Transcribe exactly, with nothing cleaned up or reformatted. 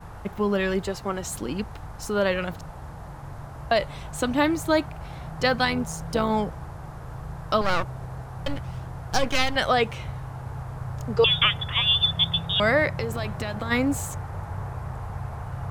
like will literally just want to sleep so that I don't have to. But sometimes like deadlines don't allow. And again, like going more is like deadlines